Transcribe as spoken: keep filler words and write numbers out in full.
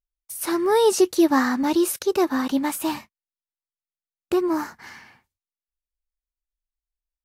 寒い時期はあまり好きではありません。でも、